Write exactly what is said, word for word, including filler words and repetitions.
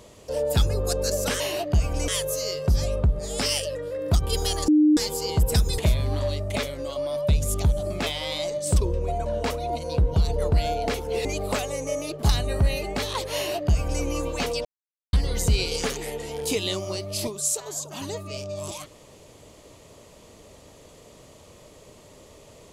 Tell me what the sign is. Hey, hey, fucking minutes is. Tell me. Paranoid, paranoid, my face got a mask. Two in the morning and he wondering. And he quelling and he pondering. Ugly, he wicked honors it. Killing with truth, so all of it.